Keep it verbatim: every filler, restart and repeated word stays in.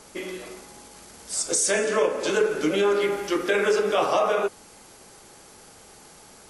centre of जिधर दुनिया की जो टेररिज्म का हब है